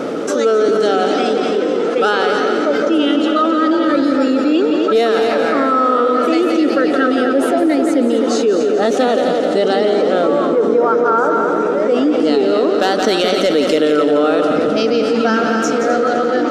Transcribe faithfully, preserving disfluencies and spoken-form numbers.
Melinda. Thank you. Bye. D'Angelo, honey, are you leaving? Yeah. Oh, thank you for coming. It was so nice to meet you. I thought that I, um... give you a hug? Thank yeah. you. Bad thing I didn't get an award. Maybe if you volunteer a little bit.